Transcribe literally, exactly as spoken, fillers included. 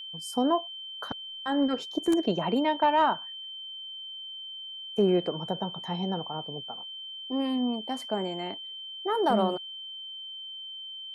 その感情を引き続きやりながらっていうとまたなんか大変なのかなと思ったの。うん、確かにね。なんだろうな、うん